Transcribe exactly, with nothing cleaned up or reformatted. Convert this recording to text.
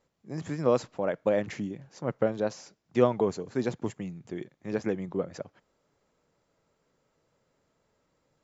then fifteen dollars for like per entry so my parents just didn't want go also so they just push me into it then just let me go by myself